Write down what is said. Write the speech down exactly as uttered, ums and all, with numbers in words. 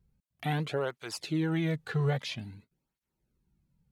Anteroposterior correction.